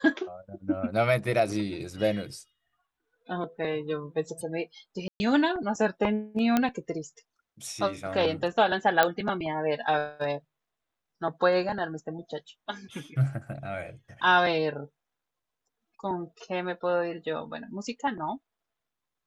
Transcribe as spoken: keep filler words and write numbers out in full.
No, no, no, no mentira, sí, es Venus. Ok, yo pensé que me... Dije, ni una, no acerté ni una, qué triste. Sí, Ok, son... entonces te voy a lanzar la última mía. A ver, a ver. No puede ganarme este muchacho. A ver. A ver, ¿con qué me puedo ir yo? Bueno, música no.